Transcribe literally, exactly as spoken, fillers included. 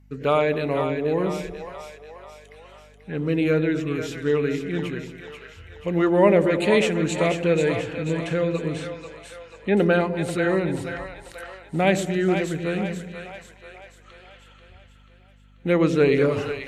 who died in our wars, and many others who were severely injured. When we were on our vacation, we stopped at a, a motel that was in the mountains there, and nice view and everything. There was a uh,